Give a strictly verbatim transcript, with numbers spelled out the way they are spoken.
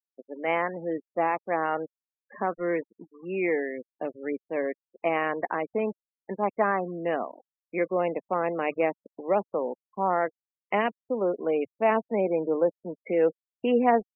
as a man whose background covers years of research, and I think, in fact, I know you're going to find my guest, Russell Park, absolutely fascinating to listen to. He has